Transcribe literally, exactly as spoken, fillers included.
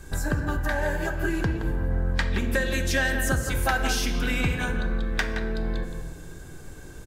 Se materia prima, l'intelligenza si fa disciplina.